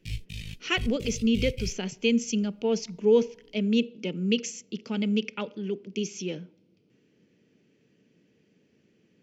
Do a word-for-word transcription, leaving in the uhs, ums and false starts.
Hard work is needed to sustain Singapore's growth amid the mixed economic outlook this year.